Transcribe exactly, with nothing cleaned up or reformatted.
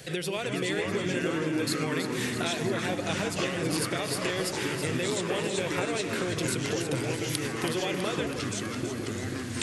There's a lot of married women in the room this morning uh, who have a husband who's a spouse of theirs, and they will want to know, how do I encourage and support them? There's a lot of mothers.